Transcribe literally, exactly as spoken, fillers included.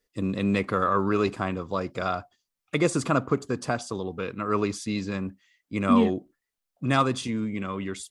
and, and Nick are, are really kind of like, uh, I guess it's kind of put to the test a little bit in the early season, you know, yeah. now that you, you know, you're